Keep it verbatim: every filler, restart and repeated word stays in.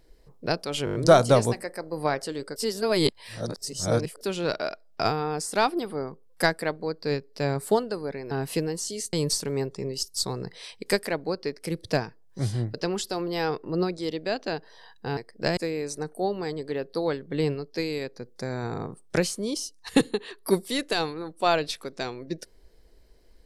Да, тоже да, интересно, да, как вот. Обывателю, как деловой. А, вот, а... Тоже а, сравниваю, как работает фондовый рынок, финансисты, инструменты инвестиционные, и как работает крипта. Угу. Потому что у меня многие ребята, да, ты знакомые, они говорят: Оль, блин, ну ты этот, проснись, купи там ну, парочку там биткоинов.